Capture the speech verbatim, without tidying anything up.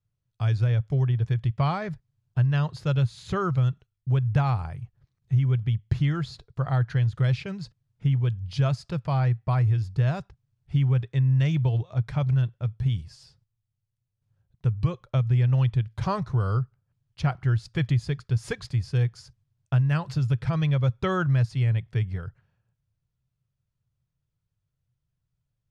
Isaiah forty to fifty-five announced that a servant would die. He would be pierced for our transgressions. He would justify by his death. He would enable a covenant of peace. The book of the Anointed Conqueror, chapters fifty-six to sixty-six, announces the coming of a third messianic figure.